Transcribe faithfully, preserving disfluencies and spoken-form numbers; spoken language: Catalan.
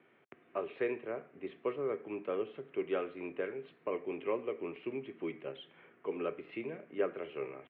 El centre disposa de comptadors sectorials interns pel control de consums i fuites, com la piscina i altres zones.